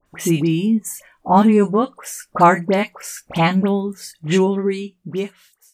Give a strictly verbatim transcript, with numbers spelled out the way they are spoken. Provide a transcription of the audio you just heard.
C Ds, audiobooks, card decks, candles, jewelry, gifts.